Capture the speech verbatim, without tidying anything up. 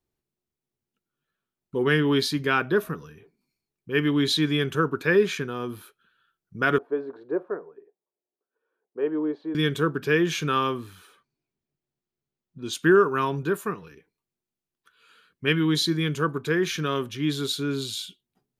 But maybe we see God differently. Maybe we see the interpretation of metaphysics differently. Maybe we see the interpretation of the spirit realm differently. Maybe we see the interpretation of Jesus's